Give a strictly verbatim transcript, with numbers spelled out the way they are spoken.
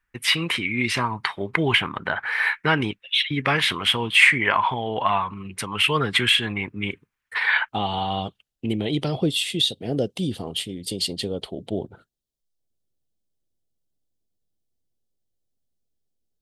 轻体育，像徒步什么的。那你是一般什么时候去？然后，嗯，怎么说呢？就是你你啊、你们一般会去什么样的地方去进行这个徒步呢？